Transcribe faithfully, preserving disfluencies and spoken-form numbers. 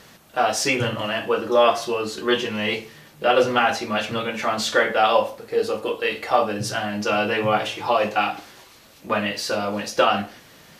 uh, sealant on it where the glass was originally. That doesn't matter too much. I'm not going to try and scrape that off because I've got the covers, and uh, they will actually hide that when it's uh, when it's done.